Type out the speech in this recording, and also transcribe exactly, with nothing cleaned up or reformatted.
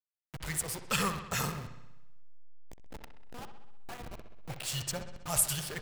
Übrigens auch so... Okita, hast du dich